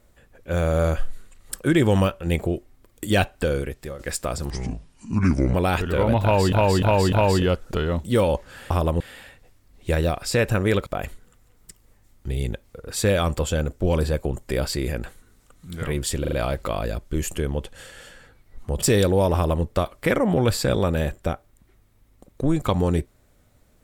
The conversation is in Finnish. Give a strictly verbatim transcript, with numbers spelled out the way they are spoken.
Öö, ydinvoima niin kuin jättö yritti oikeastaan semmoista ydinvoimalähtöä. Ydinvoima hau, hau, hau, hau jättö, joo. Joo, ja, ja se, että hän vilkapäin, niin se antoi sen puoli sekuntia siihen Reevesille aikaa ja pystyy, mutta mut se ei ollut alhaalla. Mutta kerro mulle sellainen, että kuinka moni